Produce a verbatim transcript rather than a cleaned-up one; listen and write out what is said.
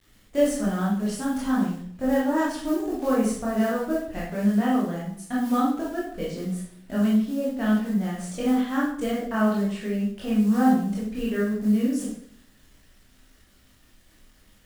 This went on for some time, but at last one of the boys spied out a woodpecker in the meadowlands among the wood pigeons, and when he had found her nest in a half-dead alder tree, came running to Peter with the news of